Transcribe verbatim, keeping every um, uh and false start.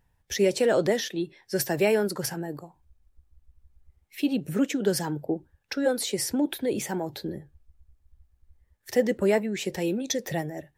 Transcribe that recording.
Przyjaciele odeszli, zostawiając go samego. Filip wrócił do zamku, czując się smutny i samotny. Wtedy pojawił się tajemniczy trener,